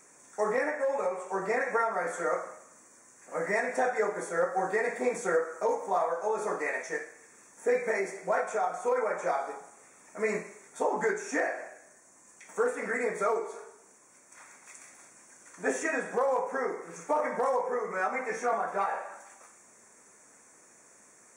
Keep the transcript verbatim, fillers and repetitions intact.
Organic rolled oats, organic brown rice syrup, organic tapioca syrup, organic cane syrup, oat flour, all this organic shit, fig paste, white chocolate, soy white chocolate. I mean, it's all good shit. First ingredient's oats. This shit is bro approved. It's fucking bro approved, man. I'll make this shit on my diet.